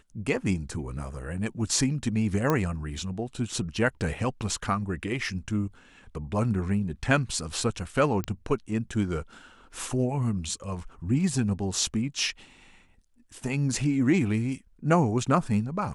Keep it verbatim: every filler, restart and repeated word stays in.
giving to another, and it would seem to me very unreasonable to subject a helpless congregation to the blundering attempts of such a fellow to put into the forms of reasonable speech things he really knows nothing about.